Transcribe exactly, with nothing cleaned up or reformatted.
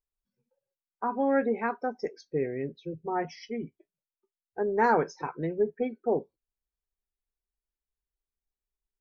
I've already had that experience with my sheep, and now it's happening with people.